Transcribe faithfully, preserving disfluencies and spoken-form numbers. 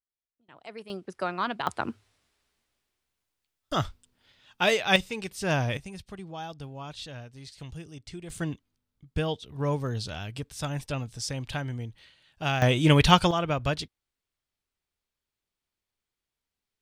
you know, everything was going on about them. Huh. I, I think it's uh, I think it's pretty wild to watch uh, these completely two different built rovers uh, get the science done at the same time. I mean, uh, you know, we talk a lot about budget